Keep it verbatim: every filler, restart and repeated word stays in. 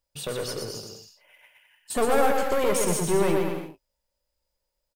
services. So what Archelaus is doing